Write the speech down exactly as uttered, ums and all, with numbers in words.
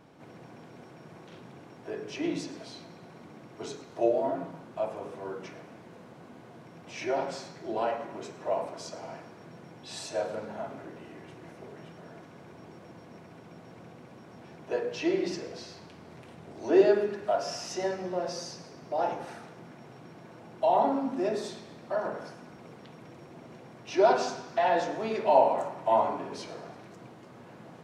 that Jesus was born of a virgin, just like it was prophesied seven hundred years before his birth. That Jesus lived a sinless life on this earth, just as we are on this earth.